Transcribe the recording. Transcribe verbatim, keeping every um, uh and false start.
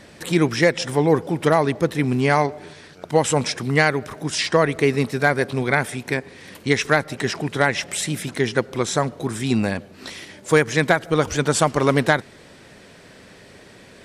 Adquirir objetos de valor cultural e patrimonial que possam testemunhar o percurso histórico, a identidade etnográfica e as práticas culturais específicas da população corvina. Foi apresentado pela representação parlamentar